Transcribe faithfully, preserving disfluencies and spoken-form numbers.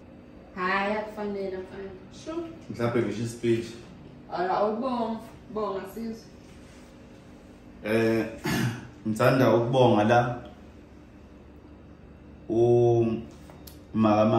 Ai, a família, a família. Show. Sabe o que eu fiz? Olha, o bom, bom, assim. Eh, ngithanda ukubonga la u mama